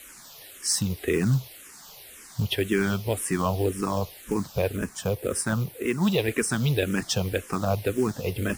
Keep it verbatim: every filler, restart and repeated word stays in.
szintén. Úgyhogy masszívan hozza a pont per meccset. Azt hiszem, én úgy emlékeztem, minden meccsen betalált, de volt egy meccs,